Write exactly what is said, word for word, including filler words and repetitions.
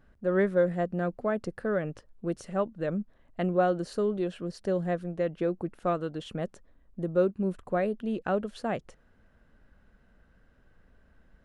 The river had now quite a current, which helped them, and while the soldiers were still having their joke with Father De Smet, the boat moved quietly out of sight.